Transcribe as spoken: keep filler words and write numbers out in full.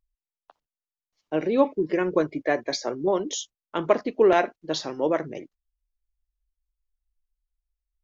El riu acull gran quantitat de salmons, en particular de salmó vermell.